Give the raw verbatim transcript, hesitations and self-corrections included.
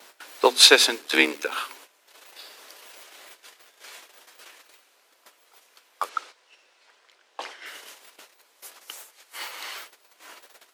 tot zesentwintig.